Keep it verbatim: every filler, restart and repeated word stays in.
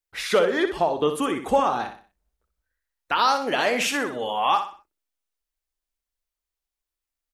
谁跑得最快？当然是我。